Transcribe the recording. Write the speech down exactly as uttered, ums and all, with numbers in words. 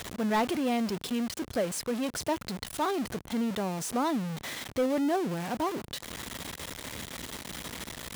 When Raggedy Andy came to the place where he expected to find the penny dolls lying, they were nowhere about.